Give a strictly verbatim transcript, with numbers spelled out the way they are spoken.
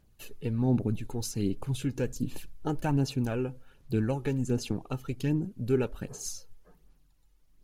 est membre du Conseil consultatif international de l'Organisation africaine de la presse.